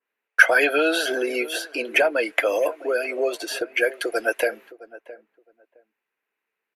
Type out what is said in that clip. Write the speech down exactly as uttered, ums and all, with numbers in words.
Trivers lives in Jamaica, where he was the subject of an attempt.